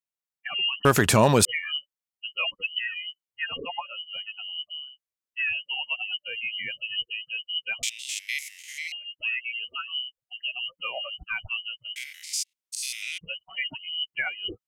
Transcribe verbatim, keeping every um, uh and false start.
Perfect Home was